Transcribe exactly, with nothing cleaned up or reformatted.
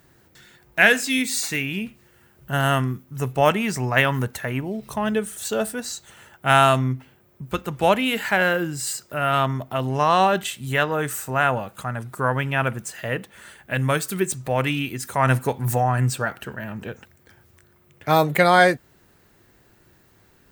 As you see, um, the bodies lay on the table kind of surface, um, but the body has um, a large yellow flower kind of growing out of its head, and most of its body is kind of got vines wrapped around it. Um, can I